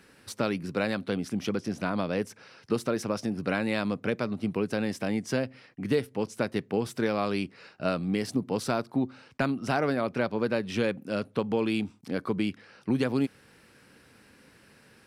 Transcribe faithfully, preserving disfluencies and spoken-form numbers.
dostali k zbraniam, to je myslím všeobecne známa vec, dostali sa vlastne k zbraniam prepadnutím policajnej stanice, kde v podstate postrieľali miestnu posádku. Tam zároveň ale treba povedať, že to boli akoby ľudia v uniformách,